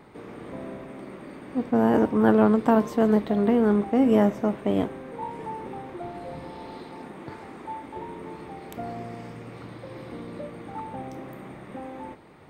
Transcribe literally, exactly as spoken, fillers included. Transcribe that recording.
അപ്പോൾ അത് നല്ലോണം തിളച്ച് വന്നിട്ടുണ്ട്. നമുക്ക് ഗ്യാസ് ഓഫ് ചെയ്യാം.